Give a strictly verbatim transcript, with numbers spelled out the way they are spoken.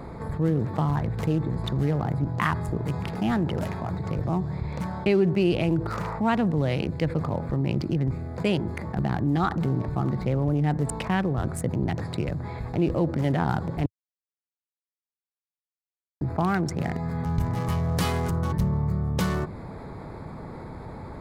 through five pages to realize you absolutely can do it on the table, it would be incredibly difficult for me to even think about not doing it farm to table when you have this catalog sitting next to you and you open it up and farms here.